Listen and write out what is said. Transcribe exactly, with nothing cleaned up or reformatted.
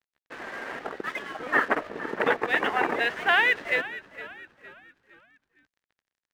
The win on this side is